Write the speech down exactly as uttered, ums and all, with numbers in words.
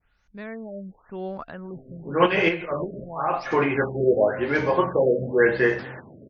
Marianne saw and listened. उन्होंने एक अनूठी बात छोड़ी है पूरे राज्य में बहुत सारे ऐसे